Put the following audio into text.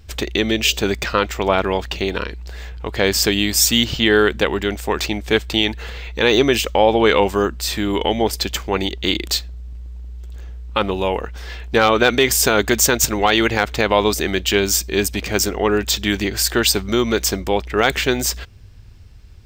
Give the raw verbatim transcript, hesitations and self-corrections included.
to image to the contralateral canine. Okay, so you see here that we're doing fourteen, fifteen, and I imaged all the way over to almost to twenty-eight on the lower. Now that makes uh, good sense, and why you would have to have all those images is because in order to do the excursive movements in both directions,